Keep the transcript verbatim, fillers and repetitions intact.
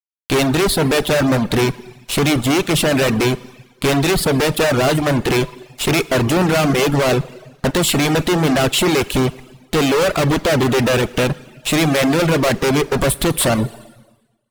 ਕੇਂਦਰੀ ਸੱਭਿਆਚਾਰ ਮੰਤਰੀ ਸ਼੍ਰੀ ਜੀ ਕਿਸ਼ਨ ਰੈੱਡੀ, ਕੇਂਦਰੀ ਸੱਭਿਆਚਾਰ ਰਾਜ ਮੰਤਰੀ ਸ਼੍ਰੀ ਅਰਜੁਨ ਰਾਮ ਮੇਘਵਾਲ ਅਤੇ ਸ਼੍ਰੀਮਤੀ ਮੀਨਾਕਸ਼ੀ ਲੇਖੀ ਤੇ ਲੋਅਰ ਅਬੂ ਧਾਬੀ ਦੇ ਡਾਇਰੈਕਟਰ ਸ਼੍ਰੀ ਮੈਨੂਅਲ ਰਬਾਟੇ ਵੀ ਉਪਸਥਿਤ ਸਨ।